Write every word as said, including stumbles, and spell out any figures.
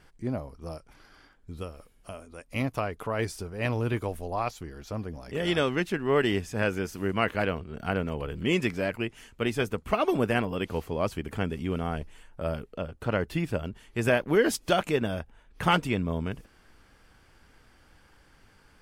you know, the the uh, the Antichrist of analytical philosophy or something like yeah, that. Yeah, you know, Richard Rorty has this remark. I don't I don't know what it means exactly, but he says the problem with analytical philosophy, the kind that you and I uh, uh, cut our teeth on, is that we're stuck in a Kantian moment.